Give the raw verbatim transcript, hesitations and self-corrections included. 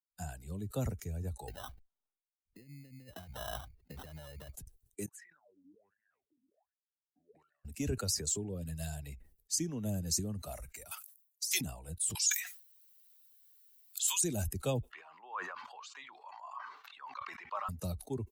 Ääni oli karkea ja kova. Kirkas ja suloinen ääni, sinun äänesi on karkea. Sinä olet susi. Susi lähti kauppiaan luo ja osti juomaa, jonka piti parantaa kurkkuaan.